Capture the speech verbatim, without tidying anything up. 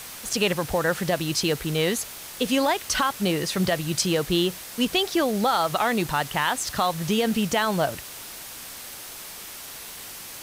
Investigative reporter for W T O P News. If you like top news from W T O P, we think you'll love our new podcast called the D M V Download.